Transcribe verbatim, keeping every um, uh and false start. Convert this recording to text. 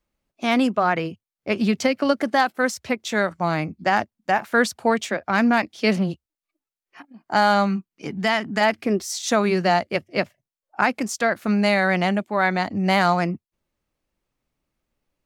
Anybody, you take a look at that first picture of mine, that that first portrait, I'm not kidding. Um, that that can show you that if if I could start from there and end up where I'm at now, and